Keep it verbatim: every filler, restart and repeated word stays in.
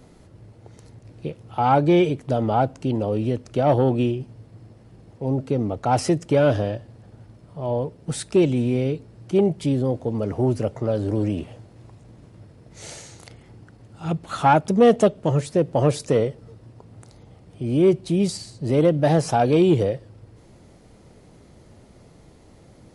कि आगे इक़दामात की नौइयत क्या होगी, उनके मकासद क्या हैं और उसके लिए किन चीज़ों को मलहूज़ रखना ज़रूरी है। अब ख़ात्मे तक पहुँचते पहुँचते ये चीज़ ज़ेरे बहस आ गई है